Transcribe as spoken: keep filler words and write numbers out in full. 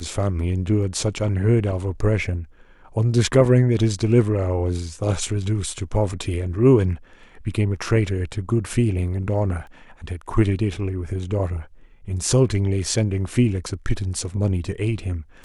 His family endured such unheard-of oppression. On discovering that his deliverer was thus reduced to poverty and ruin, became a traitor to good feeling and honor, and had quitted Italy with his daughter, insultingly sending Felix a pittance of money to aid him,